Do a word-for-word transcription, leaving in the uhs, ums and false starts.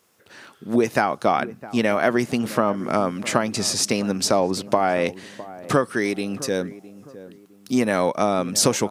without God. You know, everything from um, trying to sustain themselves by procreating to, you know, um, social